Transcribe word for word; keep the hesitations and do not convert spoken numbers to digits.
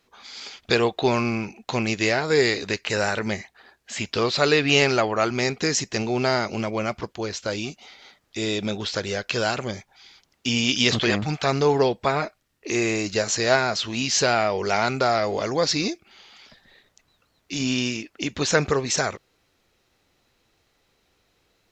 pero con, con idea de, de quedarme. Si todo sale bien laboralmente, si tengo una, una buena propuesta ahí, eh, me gustaría quedarme. Y, y estoy Ok. apuntando a Europa, eh, ya sea Suiza, Holanda o algo así, y, y pues a improvisar.